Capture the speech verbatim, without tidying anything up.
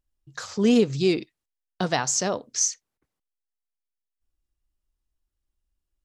clear view of ourselves.